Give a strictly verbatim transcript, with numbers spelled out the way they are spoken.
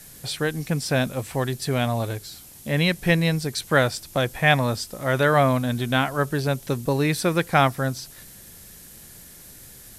Written consent of forty-two Analytics. Any opinions expressed by panelists are their own and do not represent the beliefs of the conference